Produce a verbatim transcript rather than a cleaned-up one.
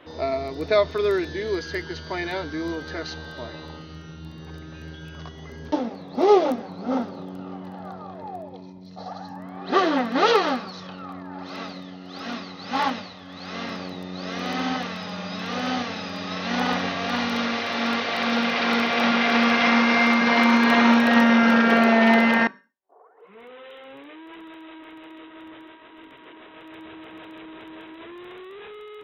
Uh, without further ado, let's take this plane out and do a little test flight.